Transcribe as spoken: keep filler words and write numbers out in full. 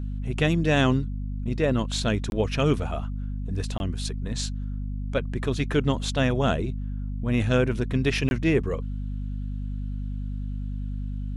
He came down, he dare not say to watch over her in this time of sickness, but because he could not stay away when he heard of the condition of Deerbrook.